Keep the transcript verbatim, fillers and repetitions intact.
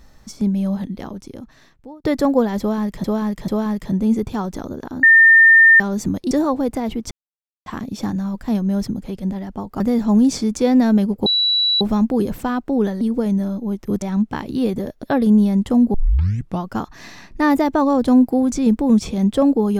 其实没有很了解哦。不过对中国来说啊，可说啊，可说啊，肯定是跳脚的啦。要什么之后会再去查一下，然后看有没有什么可以跟大家报告。在同一时间呢，美国国国防部也发布了一位呢，我我两百页的二零年中国报告。那在报告中估计，目前中国有